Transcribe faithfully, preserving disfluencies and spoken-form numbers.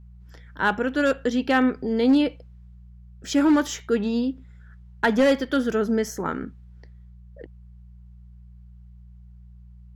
A proto říkám, není všeho moc škodí a dělejte to s rozmyslem.